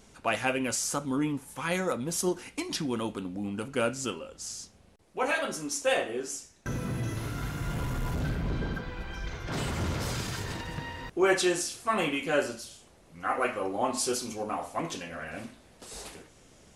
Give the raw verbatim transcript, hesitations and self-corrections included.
by having a submarine fire a missile into an open wound of Godzilla's. What happens instead is... which is funny because it's not like the launch systems were malfunctioning or anything.